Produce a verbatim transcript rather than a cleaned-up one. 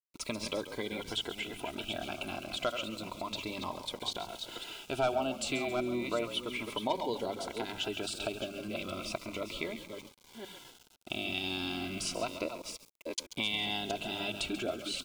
It's going to start creating a prescription for me here, and I can add instructions and quantity and all that sort of stuff. If I wanted to write a prescription for multiple drugs, I can actually just type in the name of a second drug here, and select it, and I can add two drugs.